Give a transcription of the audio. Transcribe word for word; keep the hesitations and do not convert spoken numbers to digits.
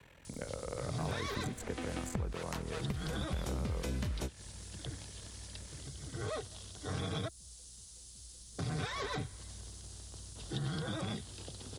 ale aj fyzické prenasledovanie.